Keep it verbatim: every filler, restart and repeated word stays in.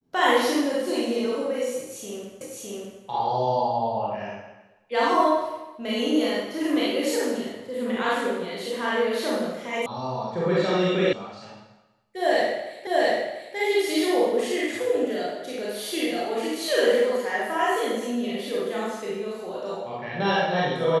半生的罪孽都会被洗清清。哦，OK。然后每一年就是每个圣年，就是每二十五年是他这个圣的开。哦，就会相当于被发现。对对，但是其实我不是冲着这个去的，我是去了之后才发现今年是有这样子的一个活动。OK，那那你最后